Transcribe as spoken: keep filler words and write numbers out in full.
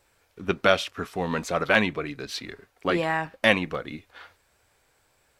the best performance out of anybody this year. Like, yeah. anybody.